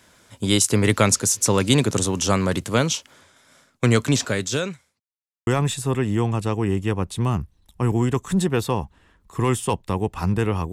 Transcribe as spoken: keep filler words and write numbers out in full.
Есть американская социологиня, которая зовут Жан-Мари Твенш. У нее книжка «Айджен». 요양시설을 이용하자고 얘기해봤지만 오히려 큰 집에서 그럴 수 없다고 반대를 하고